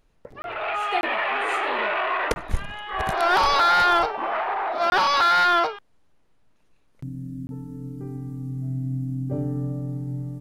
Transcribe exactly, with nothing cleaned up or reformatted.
Stay there. Stay there.